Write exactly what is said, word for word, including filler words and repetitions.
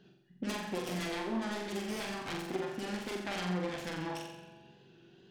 Nace en la laguna del Meridiano a estribaciones del páramo de las Almos.